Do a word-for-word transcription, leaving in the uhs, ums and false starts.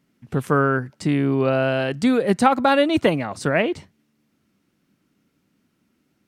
prefer to uh, do talk about anything else, right?